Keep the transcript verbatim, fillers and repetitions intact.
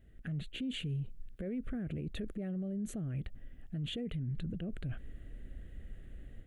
and Chi-Chi very proudly took the animal inside and showed him to the doctor.